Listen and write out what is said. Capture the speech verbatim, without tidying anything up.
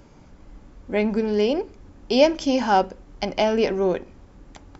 Rangoon Lane A M K Hub and Elliot Road